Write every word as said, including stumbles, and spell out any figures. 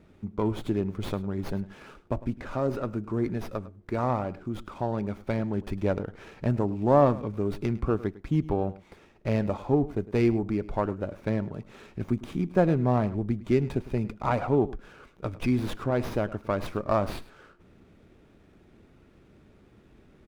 boasted in for some reason, but because of the greatness of God who's calling a family together, and the love of those imperfect people, and the hope that they will be a part of that family. If we keep that in mind, we'll begin to think, I hope, of Jesus Christ's sacrifice for us,